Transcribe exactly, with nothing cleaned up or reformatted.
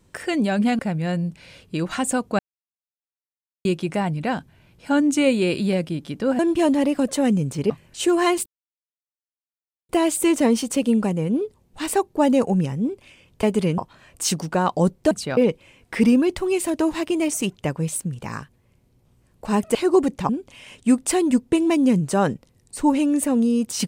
큰 영향하면 이 화석과 얘기가 아니라 현재의 이야기이기도 어떤 변화를 거쳐왔는지를 슈한 스타스 전시책임관은 화석관에 오면 그들은 지구가 어떤지를 그림을 통해서도 확인할 수 있다고 했습니다. 과학자 해고부터 육천육백만 년 전 소행성이 지구